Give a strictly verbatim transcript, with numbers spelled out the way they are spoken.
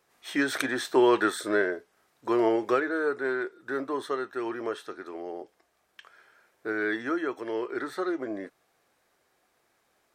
イエス・キリストはですね、このガリラヤで伝道されておりましたけども、えー、いよいよこのエルサレムに